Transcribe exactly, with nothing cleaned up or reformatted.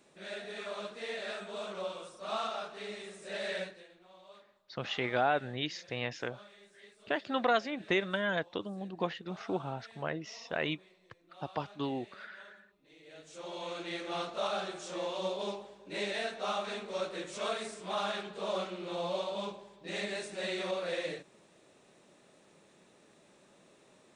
São chegados nisso, tem essa. Que é que no Brasil inteiro, né? Todo mundo gosta de um churrasco, mas aí a parte do.